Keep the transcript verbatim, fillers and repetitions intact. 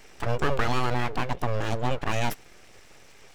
tentu belum menampakkan tenaga proyek